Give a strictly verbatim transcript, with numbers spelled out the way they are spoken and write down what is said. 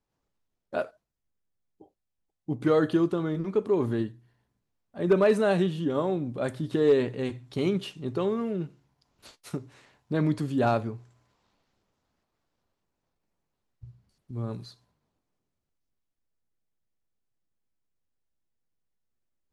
Cara, o pior é que eu também nunca provei. Ainda mais na região aqui que é, é quente, então não, não é muito viável. Vamos.